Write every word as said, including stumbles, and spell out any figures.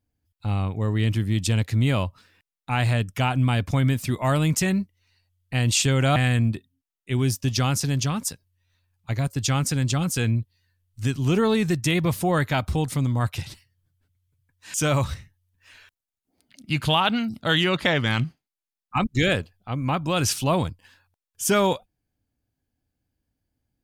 uh, where we interviewed Jenna Camille. I had gotten my appointment through Arlington and showed up, and it was the Johnson and Johnson. I got the Johnson and Johnson that literally the day before it got pulled from the market. So, you clotting? Or are you okay, man? I'm good. I'm, my blood is flowing. So